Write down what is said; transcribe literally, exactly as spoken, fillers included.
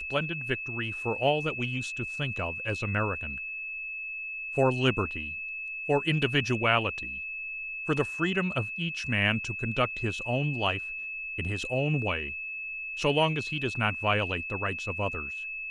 splendid victory for all that we used to think of as American, for liberty, for individuality, for the freedom of each man to conduct his own life in his own way, so long as he does not violate the rights of others.